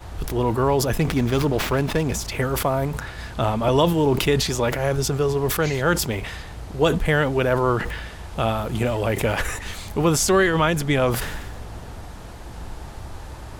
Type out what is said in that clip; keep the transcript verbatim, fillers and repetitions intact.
with the little girls. I think the invisible friend thing is terrifying. Um, I love the little kid. She's like, I have this invisible friend, he hurts me. What parent would ever, uh, you know, like, uh, well, the story reminds me of